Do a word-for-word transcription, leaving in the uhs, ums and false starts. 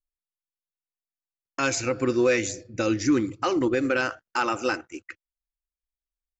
Es reprodueix del juny al novembre a l'Atlàntic.